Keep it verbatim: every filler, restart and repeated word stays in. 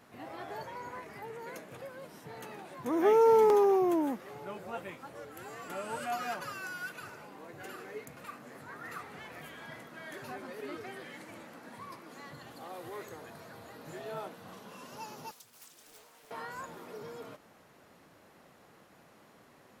Woohoo! No flipping. No, no, no. I'll work on it. Too young.